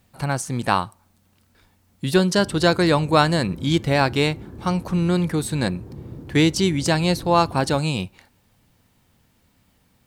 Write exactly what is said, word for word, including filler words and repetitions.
나타났습니다. 유전자 조작을 연구하는 이 대학의 황쿤룬 교수는 돼지 위장의 소화 과정이